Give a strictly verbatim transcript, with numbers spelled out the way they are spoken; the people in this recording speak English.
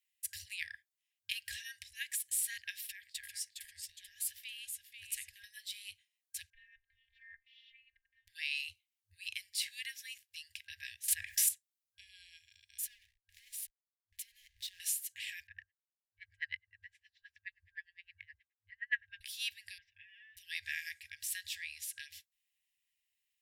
clear. A complex set of factors from philosophy, technology, to the way we intuitively think about sex. So this didn't just happen. It didn't. This is just been growing, and, and then the book, he even goes all the way back um, centuries of